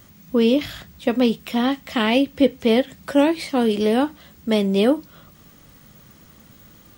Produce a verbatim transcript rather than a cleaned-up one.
wych, Jamaica, cau, pupur, croes hoelio, menyw,